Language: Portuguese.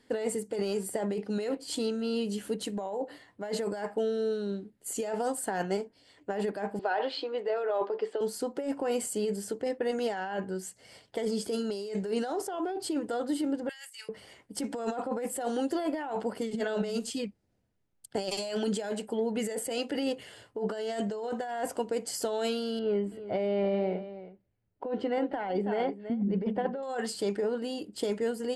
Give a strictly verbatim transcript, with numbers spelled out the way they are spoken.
essa experiência de saber que o meu time de futebol vai jogar com, se avançar, né? Vai jogar com vários times da Europa que são super conhecidos, super premiados, que a gente tem medo. E não só o meu time, todos os times do Brasil. Tipo, é uma competição muito legal, porque geralmente é, o Mundial de Clubes é sempre o ganhador das competições é, continentais, né? Libertadores, Champions League, Champions League.